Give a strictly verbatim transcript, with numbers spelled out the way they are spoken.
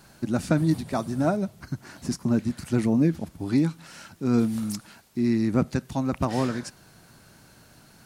et de la famille du cardinal. C'est ce qu'on a dit toute la journée pour, pour rire. Euh, et va peut-être prendre la parole avec ça.